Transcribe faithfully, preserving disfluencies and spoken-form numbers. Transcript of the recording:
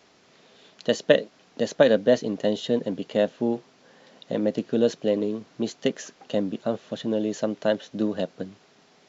despite despite the best intentions and be careful and meticulous planning mistakes can be unfortunately sometimes do happen